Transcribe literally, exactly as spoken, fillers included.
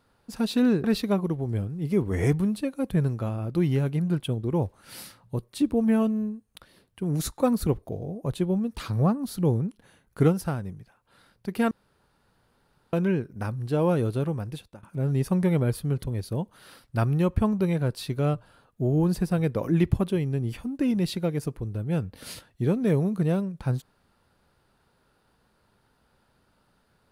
사실 시각으로 보면 이게 왜 문제가 되는가도 이해하기 힘들 정도로 어찌 보면 좀 우스꽝스럽고 어찌 보면 당황스러운 그런 사안입니다. 특히 하나님을 남자와 여자로 만드셨다라는 이 성경의 말씀을 통해서 남녀 평등의 가치가 온 세상에 널리 퍼져 있는 이 현대인의 시각에서 본다면 이런 내용은 그냥 단순